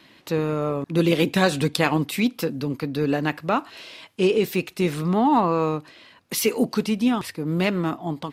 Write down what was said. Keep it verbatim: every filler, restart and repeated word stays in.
de, de l'héritage de quarante-huit, donc de la Nakba. Et effectivement, euh, c'est au quotidien, parce que même en tant